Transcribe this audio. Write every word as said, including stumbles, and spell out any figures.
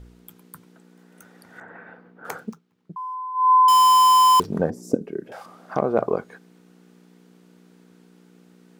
Nice centered. How does that look?